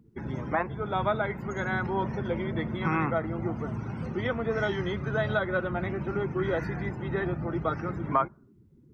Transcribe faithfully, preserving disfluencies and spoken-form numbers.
मैंने जो लावा लाइट्स वगैरह हैं वो अक्सर लगी हुई देखी हैं गाड़ियों के ऊपर, तो ये मुझे ज़रा यूनिक डिज़ाइन लग रहा था। मैंने कहा चलो कोई ऐसी चीज़ की जाए जो थोड़ी बाकियों से